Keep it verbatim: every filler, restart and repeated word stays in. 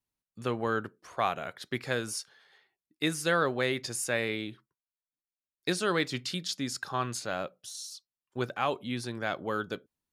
the word product, because is there a way to say, is there a way to teach these concepts without using that word that